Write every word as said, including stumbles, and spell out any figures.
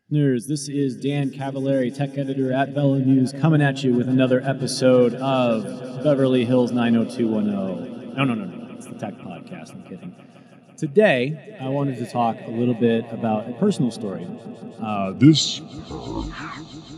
Listeners, this is Dan Cavallari, tech editor at VeloNews, coming at you with another episode of Beverly Hills nine oh two one oh. No, no, no, no, it's the Tech Podcast, I'm kidding. Today, I wanted to talk a little bit about a personal story. Uh, this